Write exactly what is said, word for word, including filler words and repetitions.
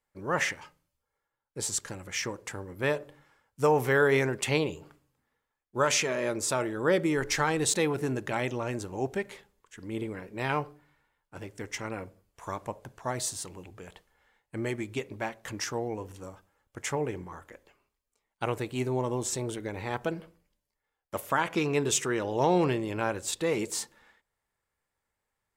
in Russia. This is kind of a short-term event, though very entertaining. Russia and Saudi Arabia are trying to stay within the guidelines of OPEC, which are meeting right now. I think they're trying to prop up the prices a little bit and maybe getting back control of the petroleum market. I don't think either one of those things are going to happen. The fracking industry alone in the United States